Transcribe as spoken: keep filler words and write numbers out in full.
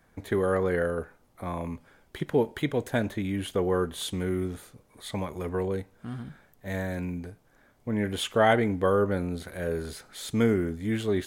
to earlier, um, people people tend to use the word smooth somewhat liberally. Mm-hmm. And when you're describing bourbons as smooth, usually